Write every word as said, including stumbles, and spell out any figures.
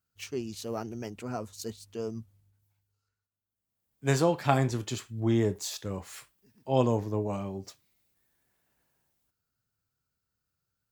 trees around the mental health system. There's all kinds of just weird stuff all over the world.